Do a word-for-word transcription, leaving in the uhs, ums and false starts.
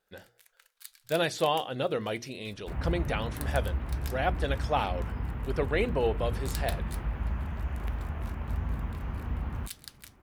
Then I saw another mighty angel coming down from heaven, wrapped in a cloud, with a rainbow above his head.